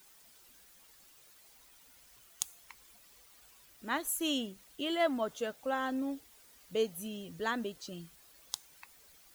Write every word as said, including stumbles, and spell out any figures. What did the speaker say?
Masi ile moche klanu bedi blambechen.